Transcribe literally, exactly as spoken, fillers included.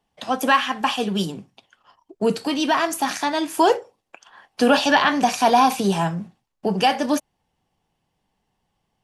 تحطي بقى حبة حلوين، وتكوني بقى مسخنة الفرن، تروحي بقى مدخلاها فيها. وبجد بص،